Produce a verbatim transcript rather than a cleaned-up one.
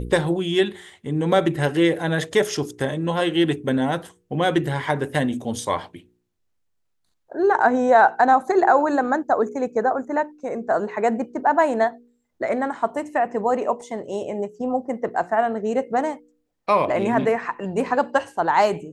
تهويل انه ما بدها غير، انا كيف شفتها انه هاي غيرة بنات وما بدها حدا ثاني يكون صاحبي. لا، هي انا في الاول لما انت قلت لي كده قلت لك انت الحاجات دي بتبقى باينه، لان انا حطيت في اعتباري اوبشن ايه ان في ممكن تبقى فعلا غيرة بنات، اه لان يعني دي دي حاجه بتحصل عادي.